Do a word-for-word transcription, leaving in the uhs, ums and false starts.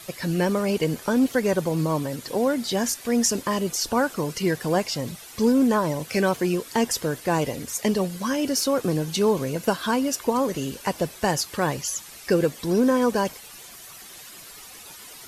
that commemorate an unforgettable moment or just bring some added sparkle to your collection, Blue Nile can offer you expert guidance and a wide assortment of jewelry of the highest quality at the best price. Go to Blue Nile dot com.